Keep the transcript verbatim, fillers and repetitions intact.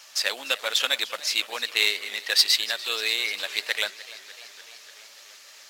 Segunda persona que participó en este, en este asesinato de, en la fiesta clandestina.